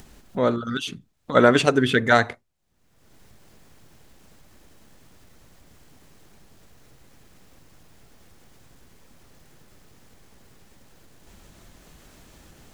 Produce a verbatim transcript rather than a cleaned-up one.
ولا مش ولا مفيش حد بيشجعك؟